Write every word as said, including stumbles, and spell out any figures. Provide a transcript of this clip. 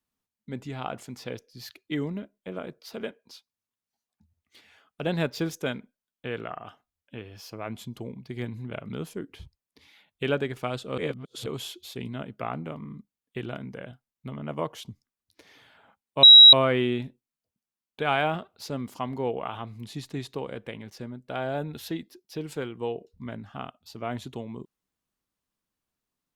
men de har et fantastisk evne eller et talent. Og den her tilstand, eller øh, savant-syndrom, det kan enten være medfødt, eller det kan faktisk også senere i barndommen, eller endda når man er voksen. Og, og øh, der er, som fremgår af ham, den sidste historie af Daniel Tammet, der er set tilfælde, hvor man har savant-syndromet